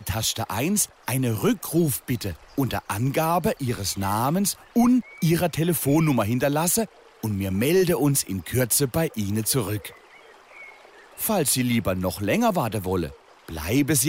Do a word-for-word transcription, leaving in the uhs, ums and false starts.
Taste eins eine Rückrufbitte unter Angabe Ihres Namens und Ihrer Telefonnummer hinterlasse und wir melden uns in Kürze bei Ihnen zurück. Falls Sie lieber noch länger warten wollen, bleiben Sie